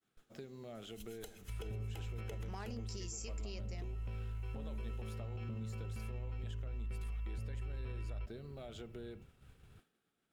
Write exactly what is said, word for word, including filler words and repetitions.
Маленькие секреты. Ponownie powstało Ministerstwo Mieszkalnictwa. Jesteśmy za tym, ażeby